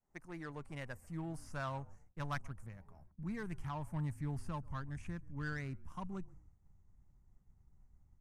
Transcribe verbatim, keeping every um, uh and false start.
Typically, you're looking at a fuel cell electric vehicle. We are the California Fuel Cell Partnership. We're a public